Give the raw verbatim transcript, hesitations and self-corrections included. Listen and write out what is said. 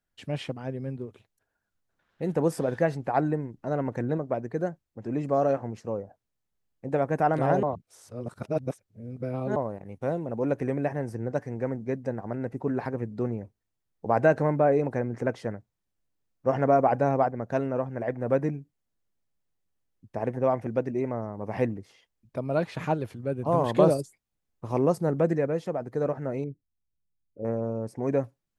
مش ماشيه معايا اليومين دول. انت بص بعد كده عشان تتعلم، انا لما اكلمك بعد كده ما تقوليش بقى رايح ومش رايح. انت بعد كده تعالى معانا. اه بس خلاص بس بقى- اه يعني فاهم، انا بقول لك اليوم اللي احنا نزلنا ده كان جامد جدا، عملنا فيه كل حاجه في الدنيا. وبعدها كمان بقى ايه، ما كملتلكش انا. رحنا بقى بعدها بعد ما اكلنا رحنا لعبنا بدل. انت عارفني طبعا في البدل ايه، ما ما بحلش. انت مالكش حل في البدن، ده اه مشكله بس اصلا. خلصنا البدل يا باشا، بعد كده رحنا ايه، آه اسمه ايه ده،